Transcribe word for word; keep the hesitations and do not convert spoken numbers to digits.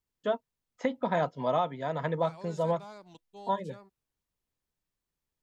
tek bir hayatım var abi. Yani hani Ha, o baktığın yüzden zaman daha mutlu aynen. olacağım